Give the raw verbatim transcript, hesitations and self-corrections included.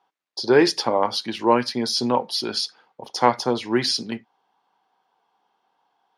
Today's task is writing a synopsis of Tata's recently